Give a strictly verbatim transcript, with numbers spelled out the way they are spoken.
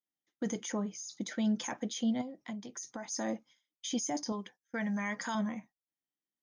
With a choice between cappuccino and espresso, she settled for an Americano.